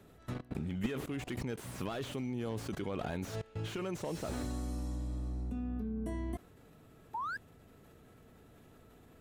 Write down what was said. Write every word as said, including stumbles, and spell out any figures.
Wir frühstücken jetzt zwei Stunden hier auf Südtirol eins. Schönen Sonntag.